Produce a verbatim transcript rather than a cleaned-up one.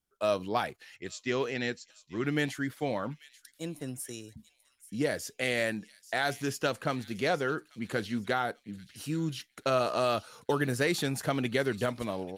of life. It's still in its rudimentary form. Infancy. Yes, and as this stuff comes together, because you've got huge uh, uh, organizations coming together, dumping a